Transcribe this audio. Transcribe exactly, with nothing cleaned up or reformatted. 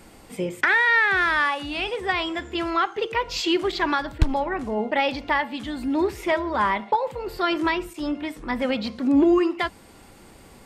Ah, e eles ainda têm um aplicativo chamado Filmora Go pra editar vídeos no celular, com funções mais simples, mas eu edito muita